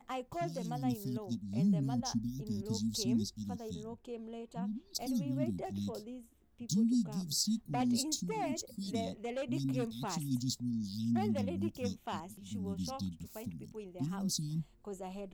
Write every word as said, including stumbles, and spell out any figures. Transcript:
I called the mother-in-law, and the mother-in-law came, father-in-law came later, and we waited for these people to come. But instead, the, the lady came first. When the lady came first, she was shocked to find people in the house because I had